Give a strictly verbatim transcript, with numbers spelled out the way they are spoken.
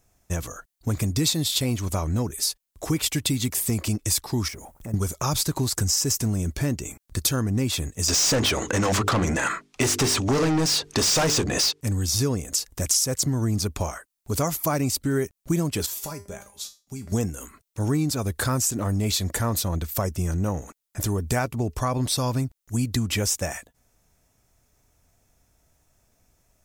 Ever. When conditions change without notice, quick strategic thinking is crucial, and with obstacles consistently impending, determination is essential in overcoming them. It's this willingness, decisiveness, and resilience that sets Marines apart. With our fighting spirit, we don't just fight battles, we win them. Marines are the constant our nation counts on to fight the unknown, and through adaptable problem solving, we do just that.